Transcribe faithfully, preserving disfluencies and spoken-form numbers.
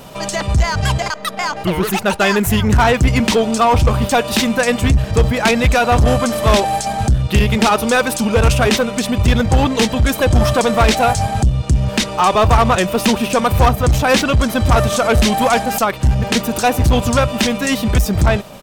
Du fühlst dich nach deinen Siegen high wie im Drogenrausch, doch ich halte dich hinter Entry, dort wie eine Garderobenfrau. Gegen Kasumer wirst du leider scheitern und mich mit dir in den Boden und du gehst drei Buchstaben weiter. Aber war mal ein Versuch, ich hör mal Forst beim Scheitern und bin sympathischer als du, du alter Sack. Mit Mitte dreißig so zu rappen finde ich ein bisschen peinlich.